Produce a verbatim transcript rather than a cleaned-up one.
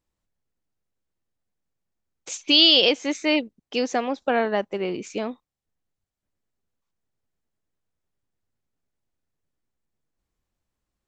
Sí, es ese que usamos para la televisión.